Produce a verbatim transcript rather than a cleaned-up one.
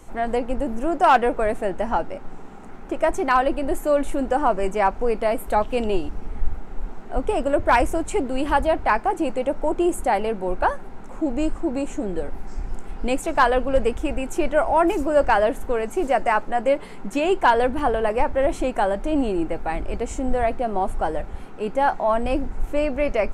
আপনাদের কিন্তু দ্রুত অর্ডার করে ফেলতে হবে, ঠিক আছে, নাহলে কিন্তু সোল শুনতে হবে যে আপু এটা স্টকে নেই। ওকে, এগুলোর প্রাইস হচ্ছে দুই হাজার টাকা, যেহেতু এটা কোটি স্টাইলের বোরকা, খুবই খুবই সুন্দর। নেক্সটের কালারগুলো দেখিয়ে দিচ্ছি। এটার অনেকগুলো কালার্স করেছি, যাতে আপনাদের যেই কালার ভালো লাগে আপনারা সেই কালারটাই নিয়ে নিতে পারেন। এটা সুন্দর একটা মফ কালার, এটা অনেক ফেভারিট